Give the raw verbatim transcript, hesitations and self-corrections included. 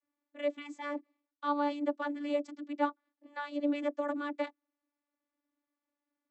Referee sir, அவன் இந்த பந்துல எச்ச துப்பிட்டான். நான் இனிமே இதை தொட மாட்டேன்.